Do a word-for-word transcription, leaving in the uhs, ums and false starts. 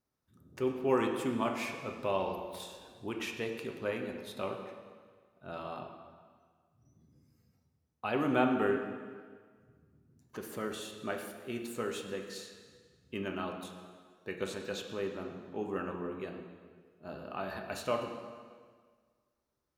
Don't worry too much about which deck you're playing at the start. Uh, I remember the first, my eight first decks in and out because I just played them over and over again. Uh, I, I started